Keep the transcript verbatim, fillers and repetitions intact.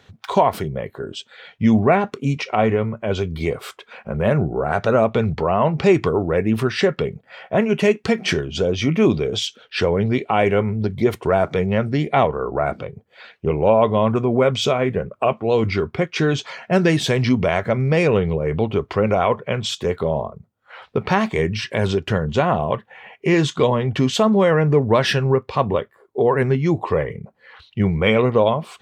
Coffee makers. You wrap each item as a gift, and then wrap it up in brown paper ready for shipping, and you take pictures as you do this, showing the item, the gift wrapping, and the outer wrapping. You log onto the website and upload your pictures, and they send you back a mailing label to print out and stick on. The package, as it turns out, is going to somewhere in the Russian Republic or in the Ukraine. You mail it off